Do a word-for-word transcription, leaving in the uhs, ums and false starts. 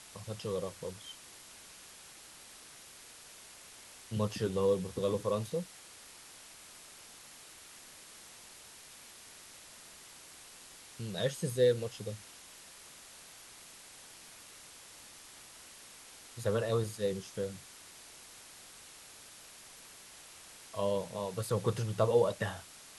ما خدش غيرها خالص. الماتش اللي هو البرتغال وفرنسا. مم، عشت ازاي الماتش ده؟ زمان قوي ازاي مش فاهم. اه اه بس ما كنتش بتابعه وقتها.